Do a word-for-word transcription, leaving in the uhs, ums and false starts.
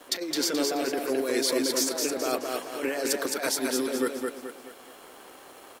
contagious in a lot of different ways, so I'm excited about what it has the capacity to deliver.